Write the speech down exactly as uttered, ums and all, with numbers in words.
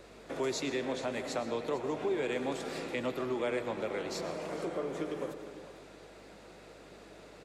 Pues iremos anexando otros grupos y veremos en otros lugares donde realizarlo.